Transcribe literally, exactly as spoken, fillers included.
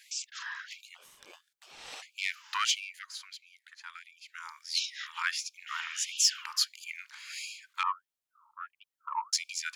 Ihr deutschen Wachstumsmedikamente leider nicht mehr so leicht in einem Sitz unterzugehen. Ähm, Sie dieser